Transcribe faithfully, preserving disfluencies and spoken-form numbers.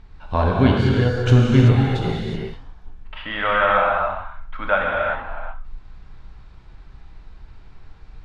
알고 있어야 준비도 했지. 길어야 두 달이나.